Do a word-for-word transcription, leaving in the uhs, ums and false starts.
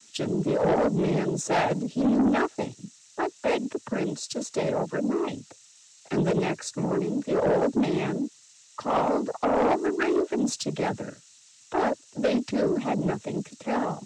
Shouldn't the old man said he knew nothing, but begged the prince to stay overnight. And the next morning the old man called all the ravens together, but they too had nothing to tell.